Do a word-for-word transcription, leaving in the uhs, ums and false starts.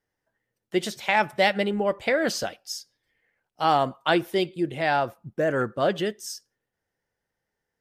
They just have that many more parasites. Um, I think you'd have better budgets.